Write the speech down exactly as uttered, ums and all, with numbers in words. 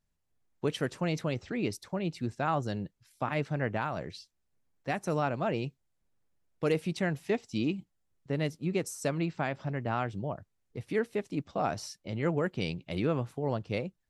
which for twenty twenty-three is twenty-two thousand five hundred dollars. That's a lot of money. But if you turn fifty, then it's, you get seven thousand five hundred dollars more. If you're fifty plus and you're working and you have a four oh one k,